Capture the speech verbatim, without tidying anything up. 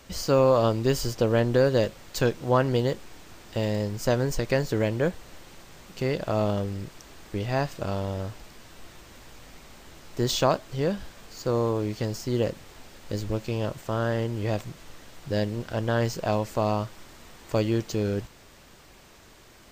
So um, this is the render that took one minute and seven seconds to render. Okay, um, we have uh, this shot here, so you can see that it's working out fine. You have then a nice alpha for you to